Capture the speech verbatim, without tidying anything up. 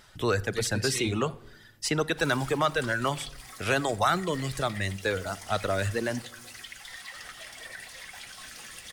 de este presente este siglo, siglo, sino que tenemos que mantenernos renovando nuestra mente, ¿verdad? A través de la